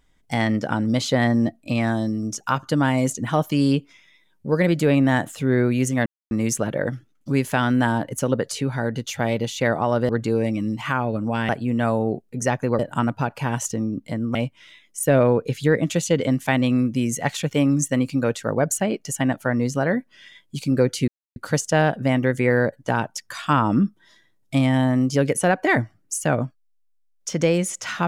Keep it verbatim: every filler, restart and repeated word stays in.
and on mission and optimized and healthy. We're going to be doing that through using our newsletter. We've found that it's a little bit too hard to try to share all of it we're doing and how and why, let you know exactly where on a podcast and and lay. So if you're interested in finding these extra things, then you can go to our website to sign up for our newsletter. You can go to krista vanderveer dot com and you'll get set up there. So today's topic